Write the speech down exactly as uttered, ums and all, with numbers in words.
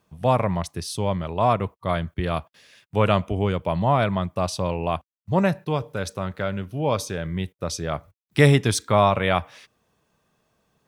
varmasti Suomen laadukkaimpia, voidaan puhua jopa maailman tasolla. Monet tuotteista on käynyt vuosien mittaisia kehityskaaria.